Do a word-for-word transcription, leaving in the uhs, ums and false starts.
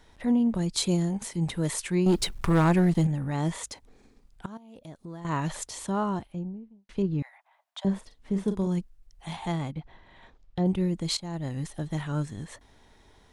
Turning by chance into a street broader than the rest, I at last saw a moving figure just visible ahead under the shadows of the houses.